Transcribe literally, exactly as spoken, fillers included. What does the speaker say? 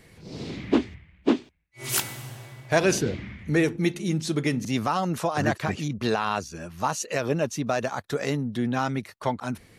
Herr Risse, mit Ihnen zu Beginn. Sie waren vor einer K I-Blase. Was erinnert Sie bei der aktuellen Dynamik an